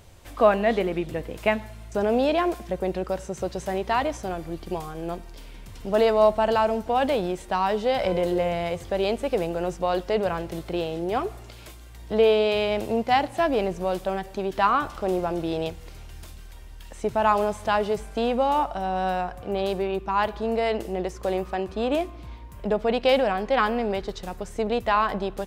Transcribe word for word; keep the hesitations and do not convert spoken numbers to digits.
con delle biblioteche. Sono Miriam, frequento il corso sociosanitario e sono all'ultimo anno. Volevo parlare un po' degli stage e delle esperienze che vengono svolte durante il triennio. Le... In terza viene svolta un'attività con i bambini. Si farà uno stage estivo eh, nei baby parking, nelle scuole infantili, dopodiché durante l'anno invece c'è la possibilità di